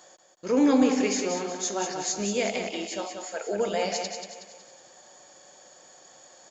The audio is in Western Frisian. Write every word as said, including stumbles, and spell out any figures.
Rûnom yn Fryslân soargen snie en iishoffen foar oerlêst.